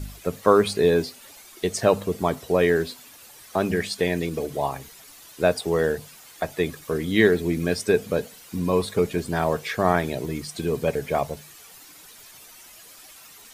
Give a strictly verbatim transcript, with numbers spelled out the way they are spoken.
The first is it's helped with my players understanding the why. That's where I think for years we missed it, but most coaches now are trying at least to do a better job of